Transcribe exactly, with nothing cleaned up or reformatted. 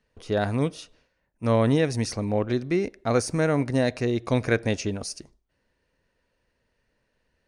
tiahnuť, no nie v zmysle modlitby, ale smerom k nejakej konkrétnej činnosti.